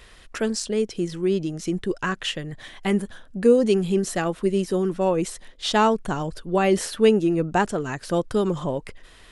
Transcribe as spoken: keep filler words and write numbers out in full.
translate his readings into action, and, goading himself with his own voice, shout out while swinging a battle-axe or tomahawk,